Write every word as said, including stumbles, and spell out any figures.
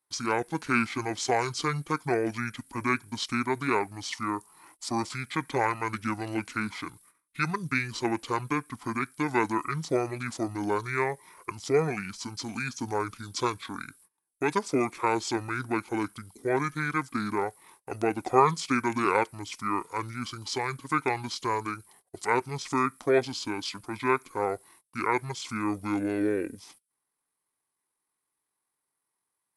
the application of science and technology to predict the state of the atmosphere for a future time and a given location. Human beings have attempted to predict the weather informally for millennia and formally since at least the nineteenth century. Weather forecasts are made by collecting quantitative data about the current state of the atmosphere and using scientific understanding of atmospheric processes to project how the atmosphere will evolve.